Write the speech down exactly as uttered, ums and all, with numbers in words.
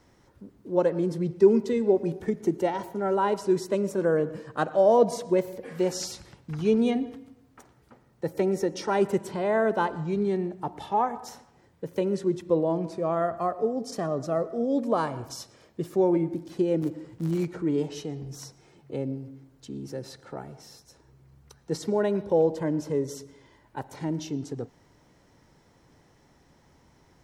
what it means we don't do, what we put to death in our lives, those things that are at odds with this union, the things that try to tear that union apart, the things which belong to our, our old selves, our old lives, before we became new creations in Jesus Christ. This morning, Paul turns his attention to the